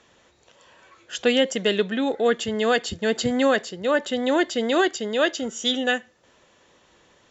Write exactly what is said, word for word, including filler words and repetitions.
что я тебя люблю очень очень очень очень очень очень очень очень сильно